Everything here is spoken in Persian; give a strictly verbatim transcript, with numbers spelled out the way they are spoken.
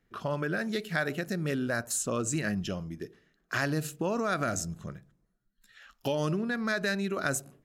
کاملا یک حرکت ملت سازی انجام میده. الفبا رو عوض میکنه. قانون مدنی رو از